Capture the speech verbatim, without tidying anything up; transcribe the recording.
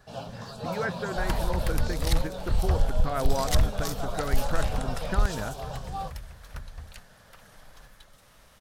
The U S donation also signals its support for Taiwan in the face of growing pressure from China